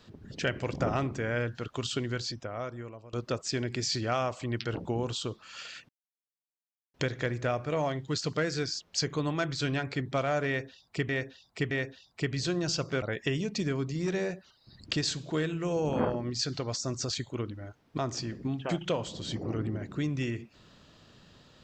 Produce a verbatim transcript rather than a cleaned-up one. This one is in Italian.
Cioè, è importante, eh, il percorso universitario, la valutazione che si ha a fine percorso, per carità, però in questo paese s- secondo me bisogna anche imparare che, be- che be- che bisogna sapere. E io ti devo dire che su quello mi sento abbastanza sicuro di me, anzi, m- Certo. piuttosto sicuro di me. Quindi